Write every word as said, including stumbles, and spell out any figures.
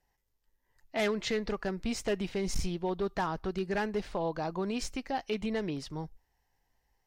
È un centrocampista difensivo dotato di grande foga agonistica e dinamismo.